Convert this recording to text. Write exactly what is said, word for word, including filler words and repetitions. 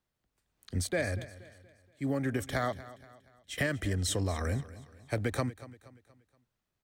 Instead, he wondered if Tau, Champion Solarin, had become